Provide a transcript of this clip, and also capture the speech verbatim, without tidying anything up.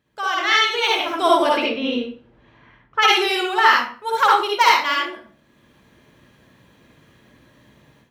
ก่อนหน้านี้ก็ยังทำตัวปกติดีใครจะรู้ล่ะว่าเขาคิดแบบนั้น